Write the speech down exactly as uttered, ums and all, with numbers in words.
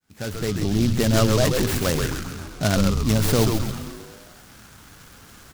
because they believed in a legislator. Um, you know, so